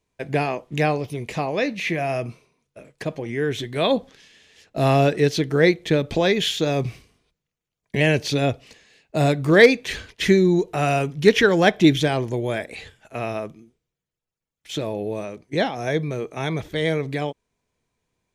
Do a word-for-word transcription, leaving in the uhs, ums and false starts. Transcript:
at Gal- Gallatin College uh, a couple years ago. Uh, it's a great uh, place, uh, and it's uh, uh, great to uh, get your electives out of the way. Uh, so, uh, yeah, I'm a, I'm a fan of Gallatin.